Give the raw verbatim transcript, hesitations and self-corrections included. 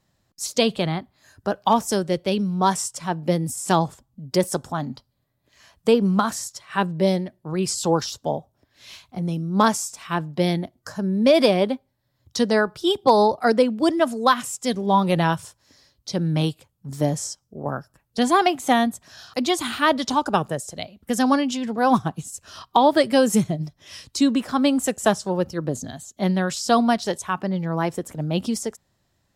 stake in it, but also that they must have been self-disciplined. They must have been resourceful, and they must have been committed to their people, or they wouldn't have lasted long enough to make this work. Does that make sense? I just had to talk about this today because I wanted you to realize all that goes in to becoming successful with your business. And there's so much that's happened in your life that's going to make you successful.